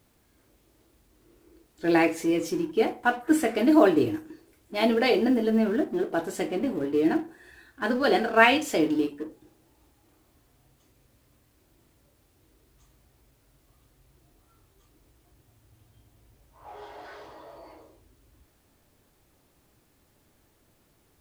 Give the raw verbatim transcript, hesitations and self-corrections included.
Relax ചെയ്യുക, ചിരിക്കുക. പത്ത് സെക്കൻഡ് ഹോൾഡ് ചെയ്യണം. ഞാനിവിടെ എണ്ണുന്നില്ലെന്നേ ഉള്ളൂ, നിങ്ങൾ പത്ത് സെക്കൻഡ് ഹോൾഡ് ചെയ്യണം. അതുപോലെ തന്നെ റൈറ്റ് സൈഡിലേക്ക്